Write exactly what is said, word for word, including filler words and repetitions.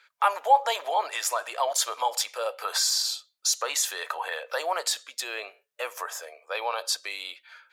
And what they want is like the ultimate multi-purpose space vehicle here. They want it to be doing everything. They want it to be